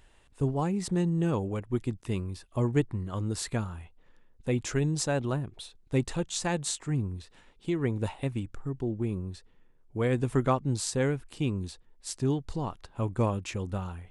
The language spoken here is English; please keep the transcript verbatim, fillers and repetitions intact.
The wise men know what wicked things are written on the sky. They trim sad lamps, they touch sad strings, hearing the heavy purple wings, where the forgotten seraph kings still plot how God shall die.